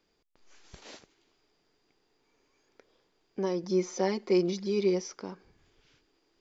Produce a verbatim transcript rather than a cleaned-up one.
найди сайт эйч ди резка